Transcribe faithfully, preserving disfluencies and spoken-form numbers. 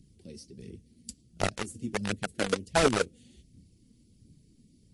place to be, uh, as the people in North Carolina would tell you.